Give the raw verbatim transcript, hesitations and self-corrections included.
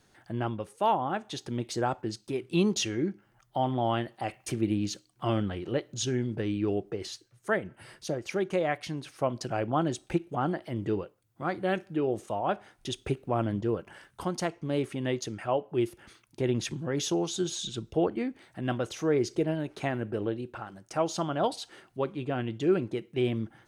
And number five, just to mix it up, is get into online activities only. Let Zoom be your best friend. So three key actions from today. One is pick one and do it, right? You don't have to do all five, just pick one and do it. Contact me if you need some help with getting some resources to support you. And number three is get an accountability partner. Tell someone else what you're going to do and get them